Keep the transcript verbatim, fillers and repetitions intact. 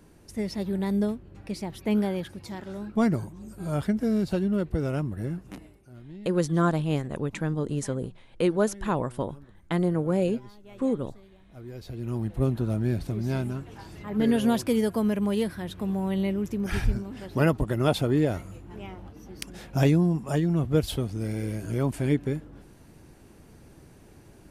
Esté desayunando, que se abstenga de escucharlo. Bueno, la gente de desayuno le puede dar hambre, ¿eh? It was not a hand that would tremble easily. It was powerful, and in a way, brutal. Había desayunado muy pronto también esta mañana. Al menos no has querido comer mollejas, como en el último que hicimos. Bueno, porque no las sabía. Yeah, sí, sí. Hay, un, hay unos versos de León Felipe